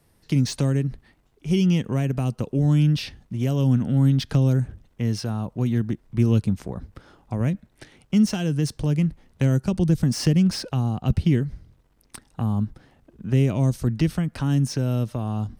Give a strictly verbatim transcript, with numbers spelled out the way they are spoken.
Getting started, hitting it right about the orange, the yellow and orange color is uh, what you'll be, be looking for. All right. Inside of this plugin, there are a couple different settings uh, up here. Um, they are for different kinds of uh,